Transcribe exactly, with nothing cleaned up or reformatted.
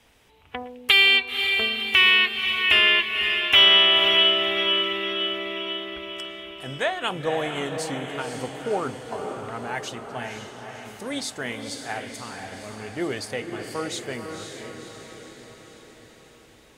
And then I'm going into kind of a chord part where I'm actually playing three strings at a time. And what I'm going to do is take my first finger